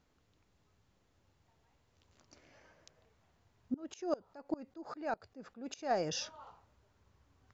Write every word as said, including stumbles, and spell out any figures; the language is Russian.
ну че такой тухляк ты включаешь